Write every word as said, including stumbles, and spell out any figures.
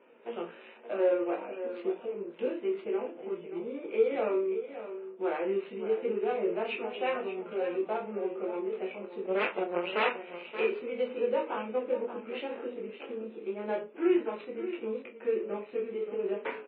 Enfin, euh, voilà, ce sont deux excellents produits et euh, voilà, celui d'Estée Lauder est vachement cher, donc euh, je ne vais pas vous le recommander, sachant que celui-là est moins cher. Et celui d'Estée Lauder, par exemple, est beaucoup plus cher que celui de Clinique. Et il y en a plus dans celui de Clinique que dans celui d'Estée Lauder.